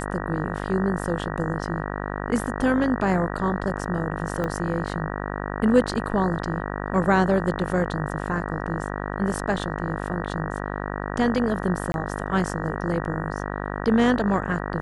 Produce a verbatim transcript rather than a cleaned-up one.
next degree of human sociability is determined by our complex mode of association, in which equality, or rather the divergence of faculties and the specialty of functions, tending of themselves to isolate labourers, demand a more active